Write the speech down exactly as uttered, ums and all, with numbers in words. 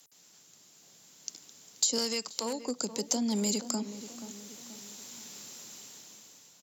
человек паук и капитан америка.